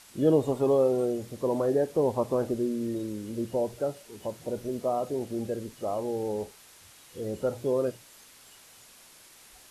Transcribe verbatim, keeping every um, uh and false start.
Io non so se, lo, se te l'ho mai detto, ho fatto anche dei, dei podcast, ho fatto tre puntate in cui intervistavo eh, persone